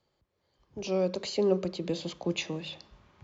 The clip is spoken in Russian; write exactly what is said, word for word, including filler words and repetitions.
джой я так сильно по тебе соскучилась